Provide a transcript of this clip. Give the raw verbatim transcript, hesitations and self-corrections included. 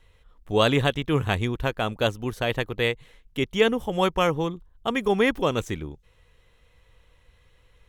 পোৱালি হাতীটোৰ হাঁহি উঠা কাম-কাজবোৰ চাই থাকোঁতে কেতিয়ানো সময় পাৰ হ'ল আমি গমেই পোৱা নাছিলোঁ।